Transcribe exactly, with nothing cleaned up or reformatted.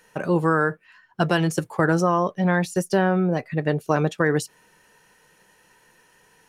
over abundance of cortisol in our system, that kind of inflammatory response.